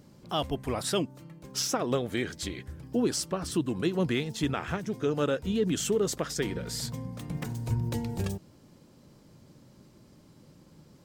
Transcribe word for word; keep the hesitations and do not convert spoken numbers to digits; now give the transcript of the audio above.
A população. Salão Verde, o espaço do meio ambiente na Rádio Câmara e emissoras parceiras.